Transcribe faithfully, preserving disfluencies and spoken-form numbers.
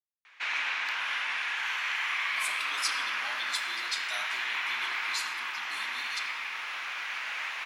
La fatturazione dei buoni di spesa accettati per ottenere acquisto di tutti i beni